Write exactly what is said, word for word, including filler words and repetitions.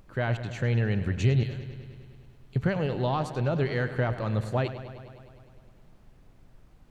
crashed a trainer in Virginia. Apparently it lost another aircraft on the flight